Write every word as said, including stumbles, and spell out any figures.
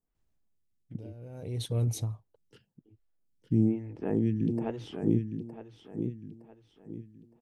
ده ايه سؤال صعب. مين زعيم الاتحاد السوفيتي؟